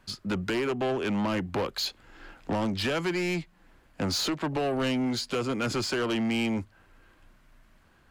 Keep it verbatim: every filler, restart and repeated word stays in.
debatable in my books. Longevity and Super Bowl rings doesn't necessarily mean